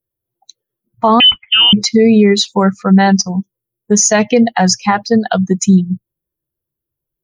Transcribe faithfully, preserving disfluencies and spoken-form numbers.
Bond played two years for Fremantle, the second as captain of the team.